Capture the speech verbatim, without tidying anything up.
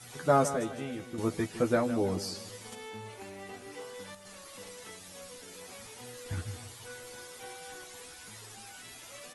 Tem que dar uma saidinha, porque eu vou ter que fazer almoço.